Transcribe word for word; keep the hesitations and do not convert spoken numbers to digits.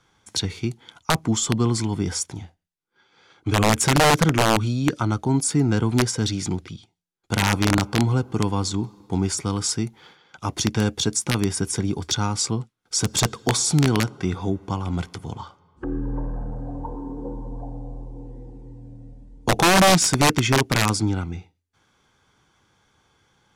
střechy a působil zlověstně. Byl necelý metr dlouhý a na konci nerovně seříznutý. Právě na tomhle provazu, pomyslel si, a při té představě se celý otřásl, se před osmi lety houpala mrtvola. Okolní svět žil prázdninami.